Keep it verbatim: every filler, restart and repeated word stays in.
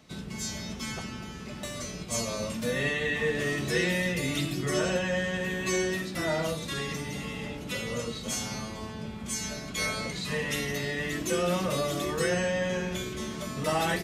Amazing grace, how sweet the sound that saved a wretch like